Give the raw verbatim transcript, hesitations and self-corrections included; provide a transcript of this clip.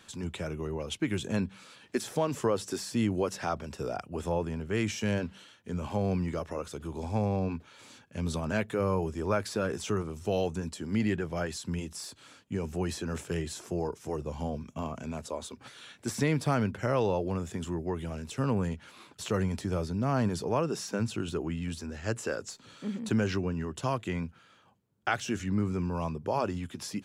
It's a new category of wireless speakers. And it's fun for us to see what's happened to that with all the innovation in the home. You got products like Google Home, Amazon Echo, with the Alexa. It's sort of evolved into media device meets, you know, voice interface for, for the home, uh, and that's awesome. At the same time, in parallel, one of the things we were working on internally, starting in two thousand nine, is a lot of the sensors that we used in the headsets mm-hmm. to measure when you were talking. Actually, if you move them around the body, you could see